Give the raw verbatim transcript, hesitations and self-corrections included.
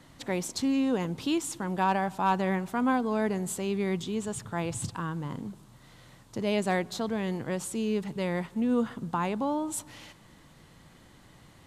Grace to you and peace from God our Father and from our Lord and Savior Jesus Christ. Amen. Today, as our children receive their new Bibles,